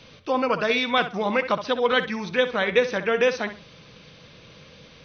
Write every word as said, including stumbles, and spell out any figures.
तो हमें बताइए मत, वो हमें कब से बोल रहा है ट्यूसडे, फ्राइडे, सैटरडे, संडे।